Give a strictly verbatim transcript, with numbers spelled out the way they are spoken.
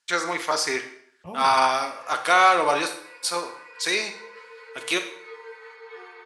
Es muy fácil. Oh. Ah, acá lo valioso, sí, aquí